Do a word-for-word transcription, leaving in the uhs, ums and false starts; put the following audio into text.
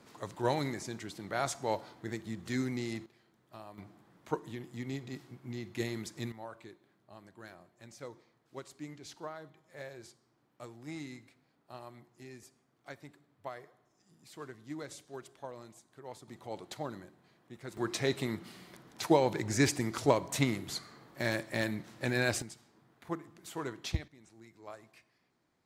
of growing this interest in basketball, we think you do need um, pro, you, you need need games in market on the ground. And so what's being described as a league um, is, I think, by sort of U S sports parlance, could also be called a tournament, because we're taking twelve existing club teams and, and, and in essence, put sort of a Champions League-like